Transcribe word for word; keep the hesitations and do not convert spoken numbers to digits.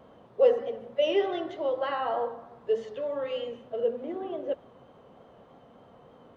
was in failing to allow the stories of the millions of